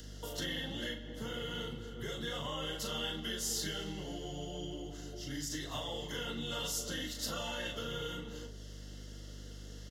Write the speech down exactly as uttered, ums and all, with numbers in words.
Den Lippen gönn dir heute ein bisschen Ruhe. Schließ die Augen, lass dich treiben.